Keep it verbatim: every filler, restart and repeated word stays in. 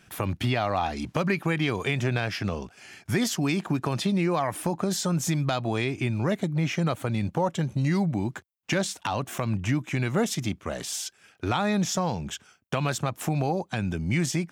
From P R I, Public Radio International. This week we continue our focus on Zimbabwe in recognition of an important new book just out from Duke University Press, Lion Songs, Thomas Mapfumo and the Music